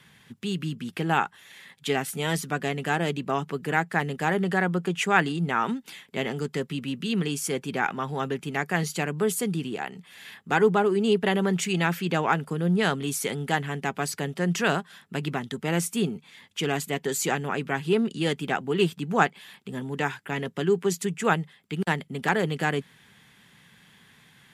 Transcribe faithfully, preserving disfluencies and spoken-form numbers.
P B B kelak. Jelasnya, sebagai negara di bawah pergerakan negara-negara berkecuali enam dan anggota P B B, Malaysia tidak mahu ambil tindakan secara bersendirian. Baru-baru ini, Perdana Menteri nafi dakwaan kononnya Malaysia enggan hantar pasukan tentera bagi bantu Palestin. Jelas Datuk Seri Anwar Ibrahim, ia tidak boleh dibuat dengan mudah kerana perlu persetujuan dengan negara-negara